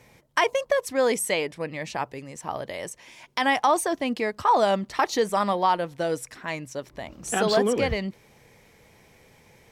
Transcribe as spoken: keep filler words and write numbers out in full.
I think that's really sage when you're shopping these holidays. And I also think your column touches on a lot of those kinds of things. Absolutely. So let's get in.